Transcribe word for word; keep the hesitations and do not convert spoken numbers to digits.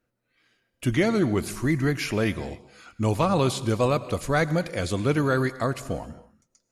Together with Friedrich Schlegel, Novalis developed the fragment as a literary art form.